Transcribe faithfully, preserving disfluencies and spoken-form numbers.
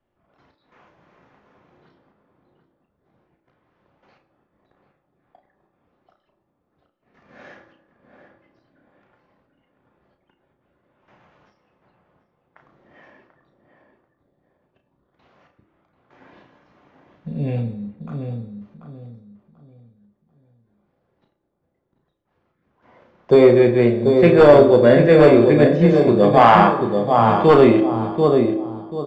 嗯嗯嗯嗯。对对对，你这个我们这个有这个基础的话，你做的也